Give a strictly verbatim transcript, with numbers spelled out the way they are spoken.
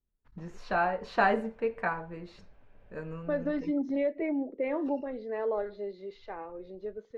De chá, chás impecáveis. Eu não, Mas não hoje tenho. em dia tem, tem algumas, né, lojas de chá. Hoje em dia você